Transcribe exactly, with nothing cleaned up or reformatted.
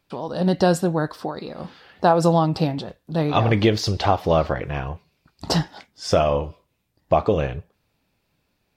and it does the work for you. That was a long tangent. There you I'm go. going to give some tough love right now. So buckle in.